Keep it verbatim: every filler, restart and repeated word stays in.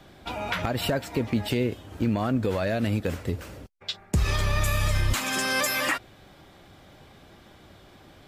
हर शख्स के पीछे ईमान गवाया नहीं करते।